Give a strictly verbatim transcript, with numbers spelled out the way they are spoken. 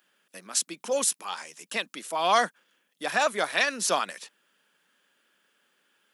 They must be close by. They can't be far. You have your hands on it.